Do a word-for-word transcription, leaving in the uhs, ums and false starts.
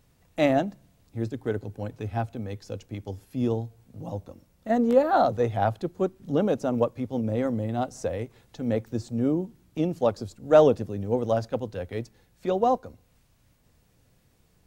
And, here's the critical point, they have to make such people feel welcome. And yeah, they have to put limits on what people may or may not say to make this new influx of, relatively new over the last couple of decades, feel welcome.